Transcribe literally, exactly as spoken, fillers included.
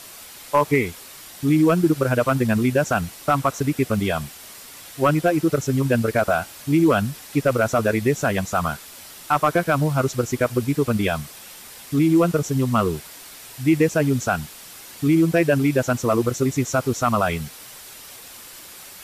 Oke. Li Yuan duduk berhadapan dengan Li Dasan, tampak sedikit pendiam. Wanita itu tersenyum dan berkata, Li Yuan, kita berasal dari desa yang sama. Apakah kamu harus bersikap begitu pendiam? Li Yuan tersenyum malu. Di desa Yunsan, Li Yuntai dan Li Dasan selalu berselisih satu sama lain.